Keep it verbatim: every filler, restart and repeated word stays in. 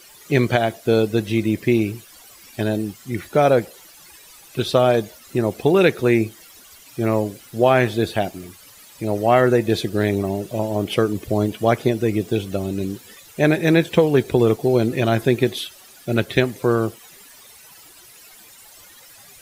impact the, the G D P. And then you've got to decide, you know, politically, you know, why is this happening? You know, why are they disagreeing on, on certain points? Why can't they get this done? And and and it's totally political, and, and I think it's an attempt for